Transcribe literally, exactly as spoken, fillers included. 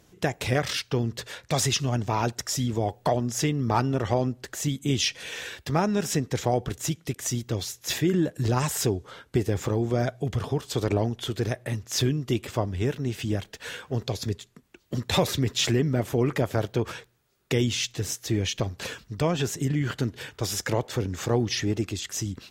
der Kerst, und das ist noch eine Welt gsi, die ganz in Männerhand gsi ist. Die Männer sind davon überzeugt gsi, dass zu viel Lasso bei den Frauen über kurz oder lang zu der Entzündung vom Hirn führt und das mit und das mit schlimmen Folgen für den Geisteszustand. Und da ist es einleuchtend, dass es gerade für eine Frau schwierig war,